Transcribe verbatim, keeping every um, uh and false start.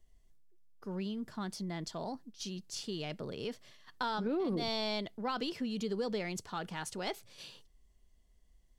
Green Continental G T, I believe. Um, and then Robbie, who you do the Wheel Bearings podcast with,